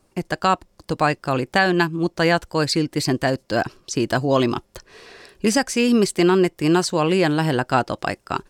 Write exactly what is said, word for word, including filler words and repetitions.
että kaappapaikka oli täynnä, mutta jatkoi silti sen täyttöä siitä huolimatta. Lisäksi ihmisten annettiin asua liian lähellä kaatopaikkaa.